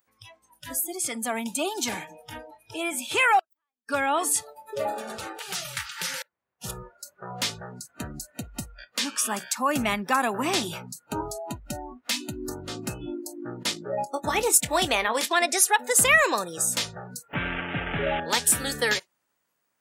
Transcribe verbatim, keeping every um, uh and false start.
The citizens are in danger. It is hero, girls. Looks like Toyman got away. But why does Toyman always want to disrupt the ceremonies? Lex Luthor